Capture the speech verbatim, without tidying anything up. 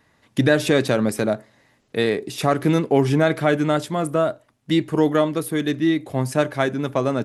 Gider şey açar mesela. E, şarkının orijinal kaydını açmaz da bir programda söylediği konser kaydını falan